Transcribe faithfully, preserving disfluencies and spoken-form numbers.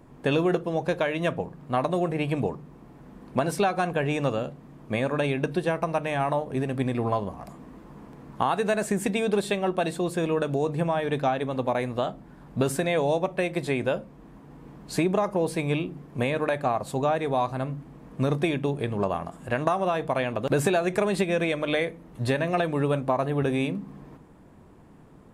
തെളിവെടുപ്പുമൊക്കെ കഴിഞ്ഞപ്പോൾ നടന്നുകൊണ്ടിരിക്കുമ്പോൾ മനസ്സിലാക്കാൻ കഴിയുന്നത് മേയറുടെ എടുത്തുചാട്ടം തന്നെയാണോ ഇതിന് പിന്നിലുള്ളതെന്നാണ്. ആദ്യം തന്നെ സി സി ടി വി ദൃശ്യങ്ങൾ പരിശോധിച്ചതിലൂടെ ബോധ്യമായ ഒരു കാര്യമെന്ന് പറയുന്നത് ബസ്സിനെ ഓവർടേക്ക് ചെയ്ത് സീബ്ര ക്രോസിംഗിൽ മേയറുടെ കാർ സ്വകാര്യ വാഹനം നിർത്തിയിട്ടു എന്നുള്ളതാണ്. രണ്ടാമതായി പറയേണ്ടത് ബസ്സിൽ അതിക്രമിച്ച് കയറി എം എൽ എ ജനങ്ങളെ മുഴുവൻ പറഞ്ഞുവിടുകയും